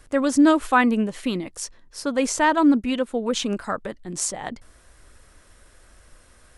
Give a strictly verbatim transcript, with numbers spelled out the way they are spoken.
There was no finding the phoenix, so they sat on the beautiful wishing carpet and said,